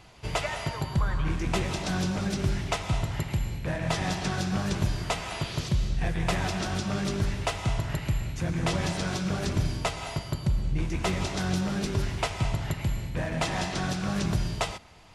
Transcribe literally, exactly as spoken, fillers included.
Need to get my money. Better have my money. Have you got my money? Tell me where's my money. Need to get my money. Better have my money.